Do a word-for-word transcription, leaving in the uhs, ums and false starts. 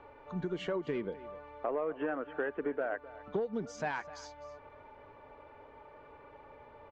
Welcome to the show, David. Hello, Jim. It's great to be back. Goldman Sachs